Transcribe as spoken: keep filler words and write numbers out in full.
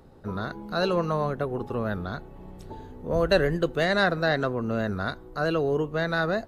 என்ன அதில் ஒன்று உங்ககிட்ட கொடுத்துருவேன்னா, உங்ககிட்ட ரெண்டு பேனா இருந்தால் என்ன பண்ணுவேன்னா அதில் ஒரு பேனாவை